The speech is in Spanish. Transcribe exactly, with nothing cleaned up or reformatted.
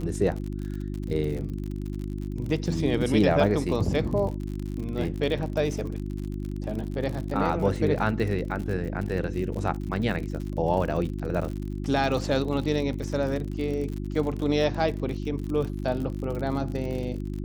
donde sea. Eh, de hecho, si me permites sí, darte un sí. consejo, no sí. esperes hasta diciembre. O sea, no esperes hasta enero. Ah, vos no esperes... antes, de, antes, de, antes de recibir, o sea, mañana quizás, o ahora, hoy, a la tarde. Claro, o sea, uno tiene que empezar a ver qué, qué oportunidades hay. Por ejemplo, están los programas de